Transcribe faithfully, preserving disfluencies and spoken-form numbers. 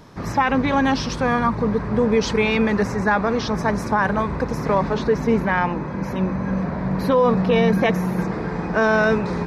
Stvarno bilo nešto što je onako da ubiješ vrijeme, da se zabaviš, ali sad je stvarno katastrofa što je svi znamo. Mislim, psovke, seks, uh,